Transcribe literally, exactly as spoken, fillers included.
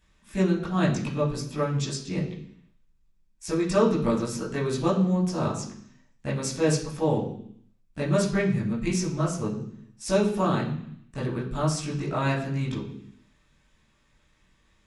feel inclined to give up his throne just yet. So he told the brothers that there was one more task they must first perform. They must bring him a piece of muslin so fine that it would pass through the eye of a needle.